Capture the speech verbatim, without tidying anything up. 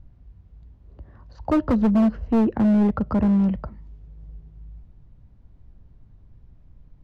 Сколько зубных фей Амелька Карамелька?